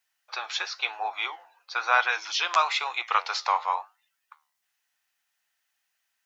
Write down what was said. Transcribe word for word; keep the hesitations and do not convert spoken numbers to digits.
O tym wszystkim mówił, Cezary zżymał się i protestował.